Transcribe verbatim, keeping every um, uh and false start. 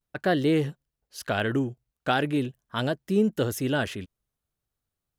ताका लेह, स्कार्दू, कारगिल हांगा तीन तहसिलां आशिल्लीं.